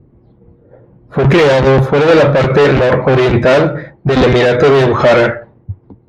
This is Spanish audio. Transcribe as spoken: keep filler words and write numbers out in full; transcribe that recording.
Fue creado fuera de la parte nororiental del emirato de Bujará.